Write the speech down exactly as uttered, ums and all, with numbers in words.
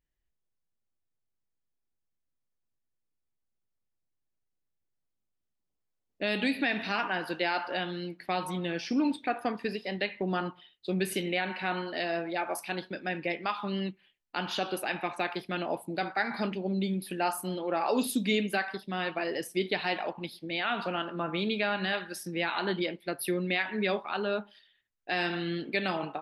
Äh, durch meinen Partner, also der hat ähm, quasi eine Schulungsplattform für sich entdeckt, wo man so ein bisschen lernen kann, äh, ja, was kann ich mit meinem Geld machen, anstatt das einfach, sag ich mal, nur auf dem Bankkonto rumliegen zu lassen oder auszugeben, sag ich mal, weil es wird ja halt auch nicht mehr, sondern immer weniger, ne, wissen wir ja alle, die Inflation merken wir auch alle. Ähm, genau, und